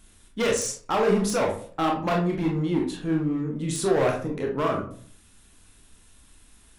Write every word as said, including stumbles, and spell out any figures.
Yes, Ali himself, um, my Nubian mute, whom you saw, I think, at Rome.